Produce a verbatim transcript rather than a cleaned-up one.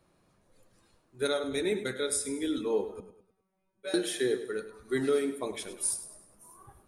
There are many better single-lobe, bell-shaped windowing functions.